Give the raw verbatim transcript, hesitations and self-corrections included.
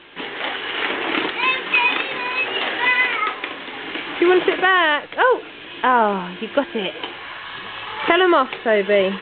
Do you want to sit back? Oh, oh, you got it. Tell them off, Toby.